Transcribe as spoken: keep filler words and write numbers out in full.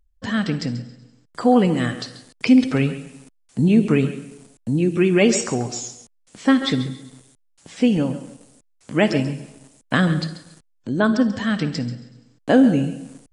Paddington. Calling at Kintbury, Newbury, Newbury Racecourse, Thatcham, Feel, Reading, and London Paddington. Only